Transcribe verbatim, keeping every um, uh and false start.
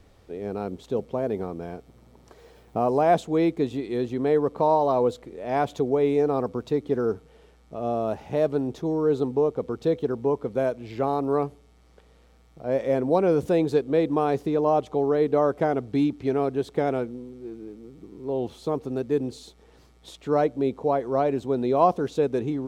and I'm still planning on that. Uh, last week, as you, as you may recall, I was asked to weigh in on a particular uh, heaven tourism book, a particular book of that genre. Uh, and one of the things that made my theological radar kind of beep, you know, just kind of a little something that didn't s- strike me quite right, is when the author said that he